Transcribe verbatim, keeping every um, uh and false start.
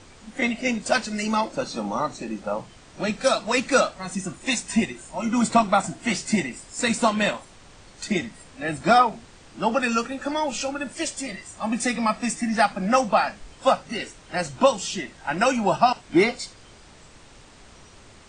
Can you, can you touch him, Nemo? Touch your mom's titties, though. Wake up, wake up. I see some fish titties. All you do is talk about some fish titties. Say something else. Titties. Let's go. Nobody looking. Come on, show me them fish titties. I'll be taking my fish titties out for nobody. Fuck this. That's bullshit. I know you a hoe, bitch.